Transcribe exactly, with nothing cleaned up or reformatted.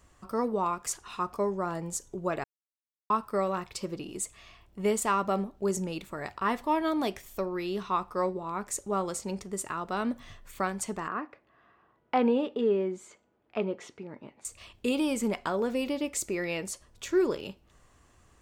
Hot Girl Walks, Hot Girl Runs, whatever. Hot Girl Activities. This album was made for it. I've gone on like three Hot Girl Walks while listening to this album, front to back, and it is an experience. It is an elevated experience, truly.